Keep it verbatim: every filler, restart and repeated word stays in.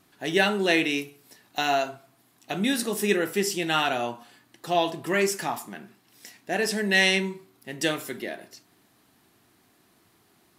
a young lady, uh, a musical theater aficionado called Grace Kaufman. That is her name, and don't forget it.